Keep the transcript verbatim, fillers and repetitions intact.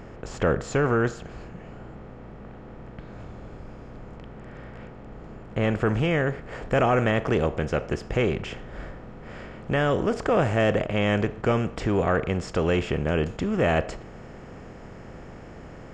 start servers. And from here, that automatically opens up this page. Now let's go ahead and come to our installation. Now to do that,